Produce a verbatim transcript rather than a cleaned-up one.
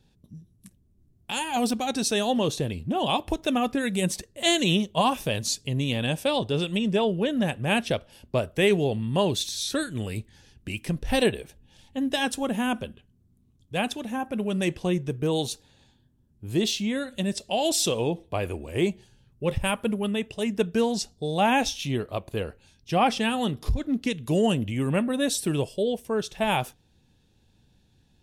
I was about to say almost any. No, I'll put them out there against any offense in the N F L. Doesn't mean they'll win that matchup, but they will most certainly be competitive. And that's what happened. That's what happened when they played the Bills this year. And it's also, by the way, what happened when they played the Bills last year up there. Josh Allen couldn't get going. Do you remember this? Through the whole first half,